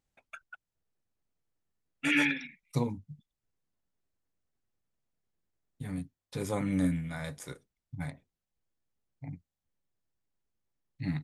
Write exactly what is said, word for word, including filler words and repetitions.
そう。いや、めっちゃ残念なやつ。はい。うん。